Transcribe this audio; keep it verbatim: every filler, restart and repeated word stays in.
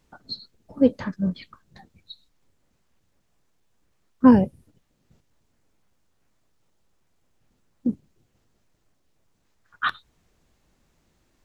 すごい楽しかったです。はい。うん。